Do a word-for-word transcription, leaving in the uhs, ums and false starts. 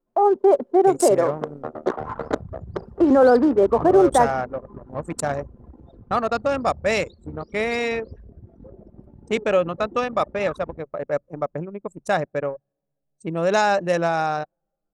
once cero ¿Qué cero. hicieron? Y no lo olvide, No, coger hombre, un o taxi. sea, los, los nuevos fichajes. No, no tanto de Mbappé, sino que sí, pero no tanto de Mbappé, o sea, porque Mbappé es el único fichaje, pero sino de la, de la